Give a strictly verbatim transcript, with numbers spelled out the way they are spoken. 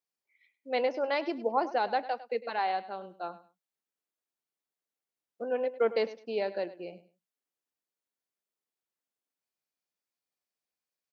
मैंने सुना है कि बहुत ज्यादा टफ पेपर आया था उनका। उन्होंने प्रोटेस्ट किया करके।